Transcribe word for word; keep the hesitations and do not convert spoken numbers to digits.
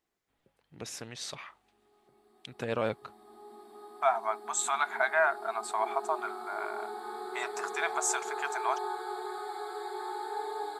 بس مش صح. انت ايه رأيك؟ فاهمك. بص اقول لك حاجه، انا صراحه ال- هي بتختلف بس في فكره ان هو